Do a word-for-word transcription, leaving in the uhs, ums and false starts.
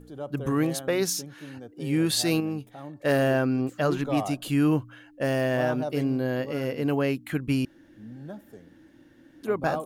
the brewing space using um, L G B T Q um, in uh, in a way could be either a bad